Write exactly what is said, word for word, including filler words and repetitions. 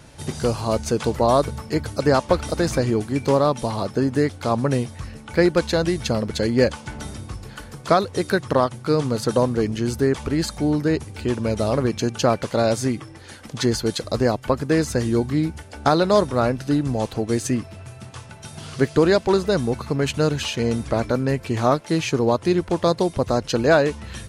ਇੱਕ ਹਾਦਸੇ ਤੋਂ ਬਾਅਦ ਇੱਕ ਅਧਿਆਪਕ ਅਤੇ ਸਹਿਯੋਗੀ ਦੁਆਰਾ ਬਹਾਦਰੀ ਦੇ ਕੰਮ ਨੇ ਕਈ ਬੱਚਿਆਂ ਦੀ ਜਾਨ ਬਚਾਈ ਹੈ। ਕੱਲ ਇੱਕ ਟਰੱਕ ਮੈਸੇਡੌਨ ਰੇਂਜਸ ਦੇ ਪ੍ਰੀ ਸਕੂਲ ਦੇ ਖੇਡ ਮੈਦਾਨ ਵਿੱਚ ਜਾ ਟਕਰਾਇਆ ਸੀ, ਜਿਸ ਵਿੱਚ ਅਧਿਆਪਕ ਦੇ ਸਹਿਯੋਗੀ ਐਲਨੋਰ ਬ੍ਰਾਇੰਟ ਦੀ ਮੌਤ ਹੋ ਗਈ ਸੀ। ਵਿਕਟੋਰੀਆ ਪੁਲਿਸ ਦੇ ਮੁੱਖ ਕਮਿਸ਼ਨਰ ਸ਼ੇਨ ਪੈਟਨ ਨੇ ਕਿਹਾ ਕਿ ਸ਼ੁਰੂਆਤੀ ਰਿਪੋਰਟਾਂ ਤੋਂ ਪਤਾ ਚੱਲਿਆ ਹੈ